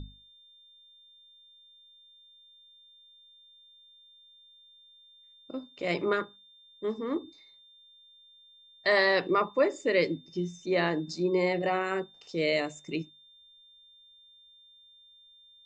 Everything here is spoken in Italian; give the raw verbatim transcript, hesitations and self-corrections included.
Ok, ma, mhm. Eh, ma può essere che sia Ginevra che ha scritto...